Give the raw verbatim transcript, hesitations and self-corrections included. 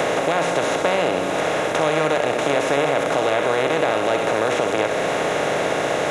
West of Spain, Toyota and P S A have collaborated on light commercial vehicles.